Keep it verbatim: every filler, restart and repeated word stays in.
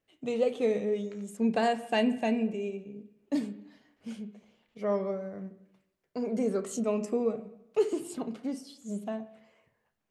Déjà qu'ils sont pas fans, fans des genre, heu, des occidentaux, si en plus tu dis ça.